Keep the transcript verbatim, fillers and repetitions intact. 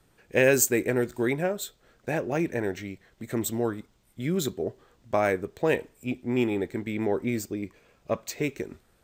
As they enter the greenhouse, that light energy becomes more usable by the plant, meaning it can be more easily uptaken